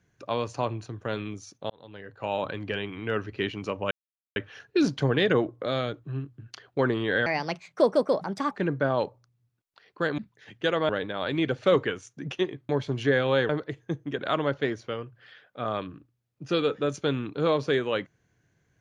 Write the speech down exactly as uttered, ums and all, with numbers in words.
I was talking to some friends on, on like a call and getting notifications of like, like there's a tornado uh, warning in your area. I'm like, cool, cool, cool. I'm talking about Grant. Get on my right now. I need to focus. Get more some J L A. Get out of my face, phone. Um, so that that's been. I'll say like